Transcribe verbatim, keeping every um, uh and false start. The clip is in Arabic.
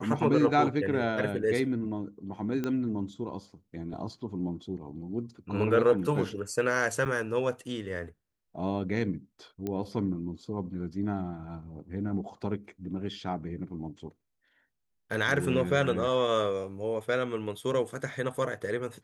حتى ما المحمدي ده على جربتوش يعني عارف فكرة جاي الاسم. من المن- المحمدي ده من المنصورة أصلا، يعني أصله في المنصورة، هو موجود في ما القاهرة دلوقتي جربتوش منتشر. بس انا سامع ان هو تقيل يعني. اه جامد. هو أصلا من المنصورة ابن الذين، هنا مخترق دماغ الشعب هنا في المنصورة. انا عارف ان هو فعلا و اه هو فعلا من المنصورة وفتح هنا فرع تقريبا في